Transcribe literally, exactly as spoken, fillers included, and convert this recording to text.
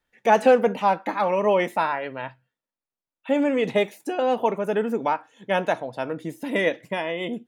การเชิญเป็นทากาวแล้วโรยทรายไหมให้มันมี texture คนเขาจะได้รู้สึกว่างานแต่งของฉันมันพิเศษไง